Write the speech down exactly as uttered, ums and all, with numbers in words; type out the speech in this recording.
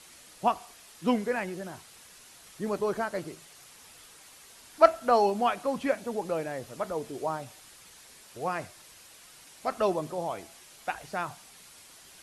hoặc dùng cái này như thế nào. Nhưng mà tôi khác anh chị. Bắt đầu mọi câu chuyện trong cuộc đời này phải bắt đầu từ why. Why. Bắt đầu bằng câu hỏi tại sao.